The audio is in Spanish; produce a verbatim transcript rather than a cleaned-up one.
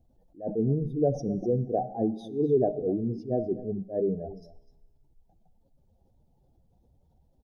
La península se encuentra al sur de la provincia de Punta Arenas.